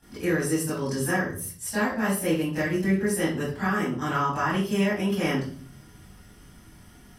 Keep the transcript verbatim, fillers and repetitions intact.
Irresistible desserts. Start by saving thirty-three percent with Prime on all body care and candles.